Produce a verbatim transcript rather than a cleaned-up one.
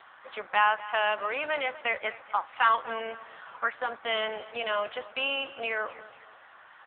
it's your bathtub, or even if there, it's a fountain or something, you know, just be near